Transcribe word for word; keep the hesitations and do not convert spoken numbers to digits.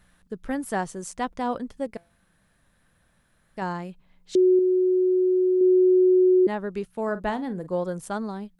The princesses stepped out into the sky. Never before been in the golden sunlight.